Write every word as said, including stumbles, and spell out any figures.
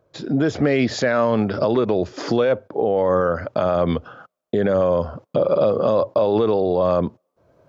this may sound a little flip or, um, you know, a, a, a little um,